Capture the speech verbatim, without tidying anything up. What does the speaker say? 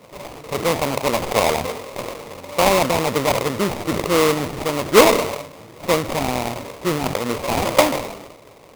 Perché la scuola. Poi abbiamo degli apprendisti che non ci sono più, senza più una apprendistata.